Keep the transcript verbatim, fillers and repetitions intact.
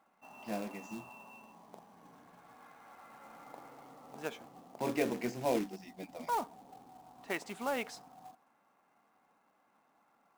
Claro que sí. Zresztą. ¿Por qué? Porque es su favorito, sí, cuéntame. Oh, tasty flakes.